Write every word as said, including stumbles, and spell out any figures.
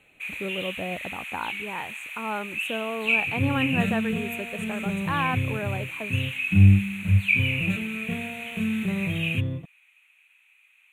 to a little bit about that. Yes. Um, so anyone who has ever used like the Starbucks app or like has